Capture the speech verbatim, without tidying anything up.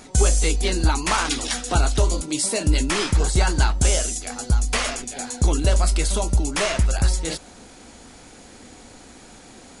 fuerte en la mano para todos mis enemigos y a la verga, a la verga, con levas que son culebras.